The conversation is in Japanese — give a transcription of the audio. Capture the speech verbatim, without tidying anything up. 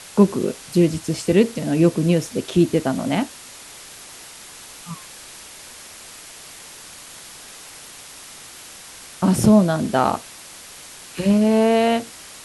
すごく充実してるっていうのをよくニュースで聞いてたのね。あ、そうなんだ。へえ。